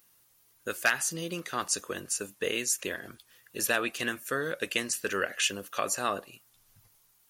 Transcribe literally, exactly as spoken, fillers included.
The fascinating consequence of Bayes' theorem is that we can infer against the direction of causality.